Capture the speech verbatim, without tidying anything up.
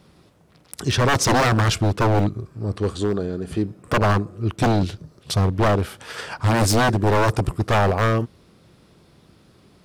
اشارات سريعه ما عادش بيطول، ما تواخذونا يعني. في طبعا الكل صار بيعرف عن زياده برواتب القطاع العام،